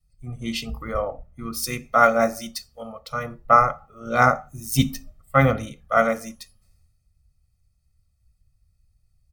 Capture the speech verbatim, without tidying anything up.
in Haitian Creole. You will say parasite one more time. Parasite. Finally, parasite.